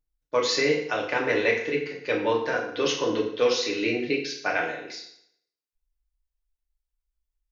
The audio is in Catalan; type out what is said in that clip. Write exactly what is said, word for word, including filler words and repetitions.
Pot ser el camp elèctric que envolta dos conductors cilíndrics paral·lels.